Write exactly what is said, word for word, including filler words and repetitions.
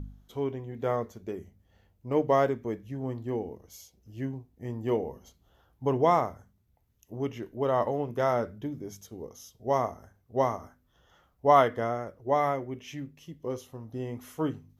is holding you down today. Nobody but you and yours. You and yours. But why would you, would our own God do this to us? Why? Why? Why, God? Why would you keep us from being free?